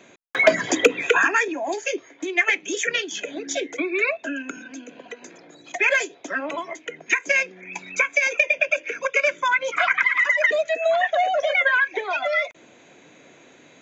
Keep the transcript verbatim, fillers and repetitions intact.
Fala, jovem. E não é bicho nem gente. Uhum. Hum, peraí. Já sei. Já sei. O telefone.